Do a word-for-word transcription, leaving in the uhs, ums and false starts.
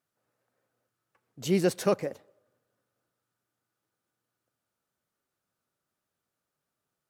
Jesus took it.